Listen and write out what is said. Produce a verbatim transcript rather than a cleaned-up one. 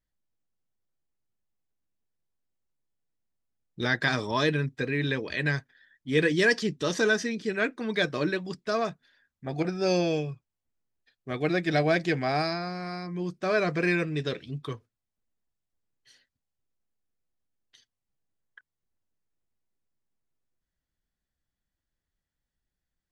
La cagó, eran terrible buena. Y era, y era chistosa la serie en general, como que a todos les gustaba. Me acuerdo, me acuerdo que la weá que más me gustaba era Perry el Ornitorrinco.